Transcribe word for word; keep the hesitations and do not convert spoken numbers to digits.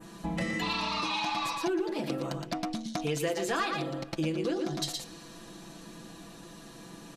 So look everyone, here's their designer, Ian Wilmot.